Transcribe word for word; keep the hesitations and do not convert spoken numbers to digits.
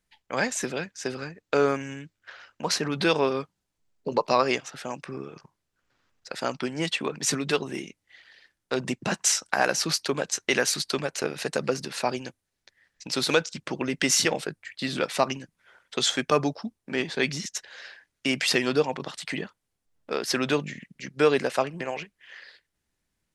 Ouais, c'est vrai, c'est vrai. Euh, moi, c'est l'odeur. euh, Bon, bah pareil, hein, ça fait un peu, euh, ça fait un peu niais, tu vois. Mais c'est l'odeur des, euh, des pâtes à la sauce tomate et la sauce tomate euh, faite à base de farine. C'est une sauce tomate qui, pour l'épaissir, en fait, tu utilises de la farine. Ça se fait pas beaucoup, mais ça existe. Et puis ça a une odeur un peu particulière. Euh, c'est l'odeur du, du beurre et de la farine mélangés.